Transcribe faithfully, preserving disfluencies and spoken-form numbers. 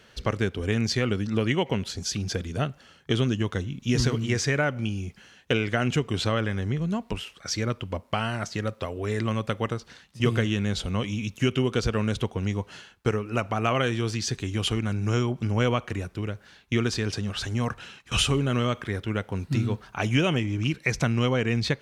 es parte de tu herencia, lo, lo digo con sinceridad, es donde yo caí. Y ese, uh-huh. y ese era mi, el gancho que usaba el enemigo. No, pues así era tu papá, así era tu abuelo, ¿no te acuerdas? Sí. Yo caí en eso, ¿no? Y, y yo tuve que ser honesto conmigo. Pero la palabra de Dios dice que yo soy una nuevo, nueva criatura. Y yo le decía al Señor, Señor, yo soy una nueva criatura contigo. Uh-huh. Ayúdame a vivir esta nueva herencia